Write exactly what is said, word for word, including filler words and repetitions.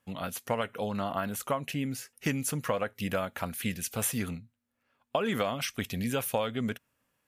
Als Product Owner eines Scrum-Teams hin zum Product Leader kann vieles passieren. Oliver spricht in dieser Folge mit